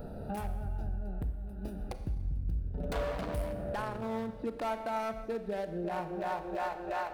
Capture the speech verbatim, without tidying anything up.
Don't you cut off the dreadlock.